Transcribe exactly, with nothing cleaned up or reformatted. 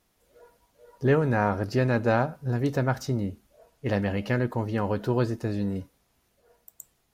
Leonard Giannaddà l'invite à Martigny, et l'Américain le convie en retour aux États-Unis.